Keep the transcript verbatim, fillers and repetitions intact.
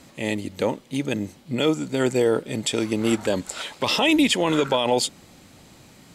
and you don't even know that they're there until you need them. Behind each one of the bottles